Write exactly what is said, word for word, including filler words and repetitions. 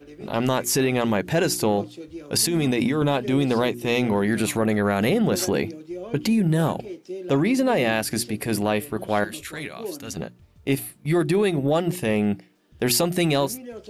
I'm not sitting on my pedestal, assuming that you're not doing the right thing or you're just running around aimlessly. But do you know? The reason I ask is because life requires trade-offs, doesn't it? If you're doing one thing, there's something else